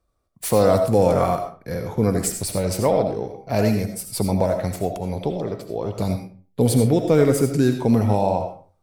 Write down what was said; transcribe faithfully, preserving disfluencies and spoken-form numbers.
för att vara eh, journalist på Sveriges Radio är inget som man bara kan få på något år eller två, utan de som har bott där hela sitt liv kommer ha